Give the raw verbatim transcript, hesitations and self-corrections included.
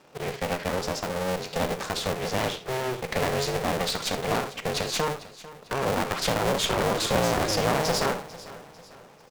il fait référence à sa maman qu'il avait tracé au visage et que la musique va aller sortir de là. Tu le tiens, on va partir là-haut sur l'autre, c'est ça, c'est ça.